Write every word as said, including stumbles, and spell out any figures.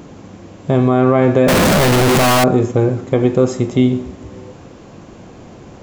Am I right that Atlanta is a capital city?